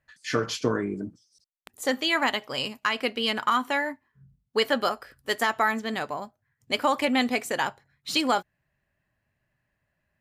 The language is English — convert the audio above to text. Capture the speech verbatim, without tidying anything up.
short story even. So theoretically, I could be an author with a book that's at Barnes and Noble. Nicole Kidman picks it up. She loves